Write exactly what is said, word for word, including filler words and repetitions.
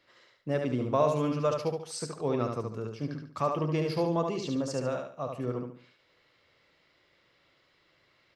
ne bileyim bazı oyuncular çok sık oynatıldı. Çünkü kadro geniş olmadığı için mesela atıyorum